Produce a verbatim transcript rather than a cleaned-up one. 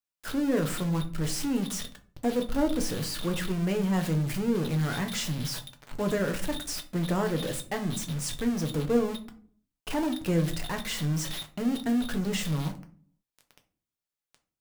clear from what precedes are the purposes which we may have in view in our actions, for their effects regarded as ends and springs of the will cannot give to actions any unconditional